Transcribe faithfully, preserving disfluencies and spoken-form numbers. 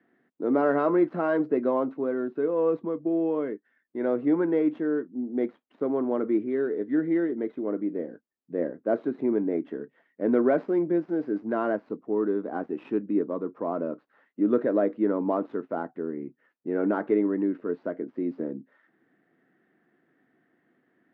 No matter how many times they go on Twitter and say, oh, it's my boy. You know, human nature makes someone want to be here. If you're here, it makes you want to be there. There. That's just human nature. And the wrestling business is not as supportive as it should be of other products. You look at, like, you know, Monster Factory, you know, not getting renewed for a second season.